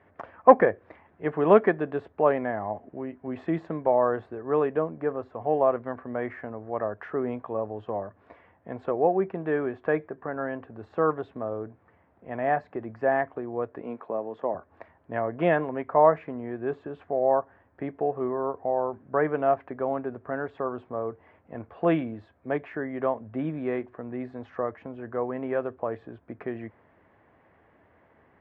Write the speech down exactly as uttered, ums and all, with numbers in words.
Okay, if we look at the display now, we, we see some bars that really don't give us a whole lot of information of what our true ink levels are. And so what we can do is take the printer into the service mode and ask it exactly what the ink levels are. Now again, let me caution you, this is for people who are, are brave enough to go into the printer service mode, and please make sure you don't deviate from these instructions or go any other places, because you